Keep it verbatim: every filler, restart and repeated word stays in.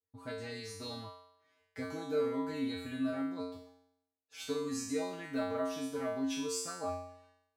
уходя из дома. Какой дорогой ехали на работу? Что вы сделали, добравшись до рабочего стола?